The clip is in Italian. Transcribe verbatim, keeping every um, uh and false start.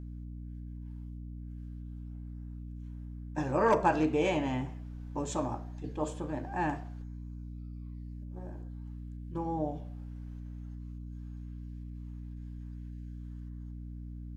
Allora lo parli bene, o insomma, piuttosto bene. Eh, eh, no.